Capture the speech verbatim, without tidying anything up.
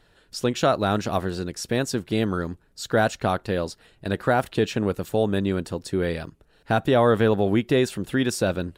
Slingshot Lounge offers an expansive game room, scratch cocktails, and a craft kitchen with a full menu until two a.m. Happy hour available weekdays from three to seven,